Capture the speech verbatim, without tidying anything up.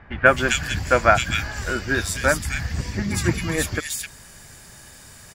i dobrze przygotowa system, chcielibyśmy jeszcze